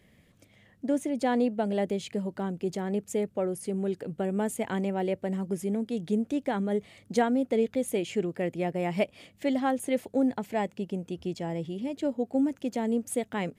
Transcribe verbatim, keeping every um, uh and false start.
दूसरी जानिब बांग्लादेश के हुकाम की जानिब से पड़ोसी मुल्क बर्मा से आने वाले पनाह गुज़ीरों की गिनती का अमल जामी तरीके से शुरू कर दिया गया है। फ़िलहाल सिर्फ उन अफराद की गिनती की जा रही है जो हुकूमत की जानिब से कायम